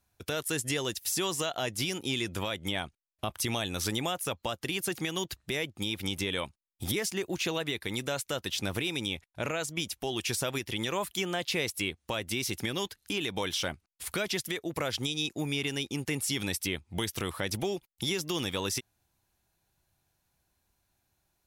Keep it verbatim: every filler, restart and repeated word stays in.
Пытаться сделать все за один или два дня. Оптимально заниматься по тридцать минут пять дней в неделю. Если у человека недостаточно времени, разбить получасовые тренировки на части по десять минут или больше. В качестве упражнений умеренной интенсивности, быструю ходьбу, езду на велосипеде.